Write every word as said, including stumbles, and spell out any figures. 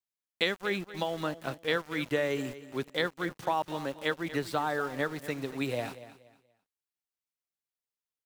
every moment of every day with every problem and every desire and everything that we have.